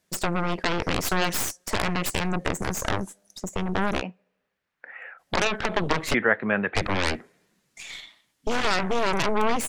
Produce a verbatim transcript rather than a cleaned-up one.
just a really great resource to understand the business of sustainability. What are a couple books you'd recommend that people read? Yeah, man, I'm really